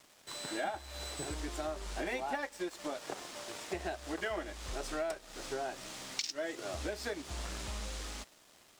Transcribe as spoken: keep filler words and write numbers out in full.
Yeah. That was a good time. It ain't wow. Texas, but yeah. We're doing it. That's right. That's right. Right. So. Listen.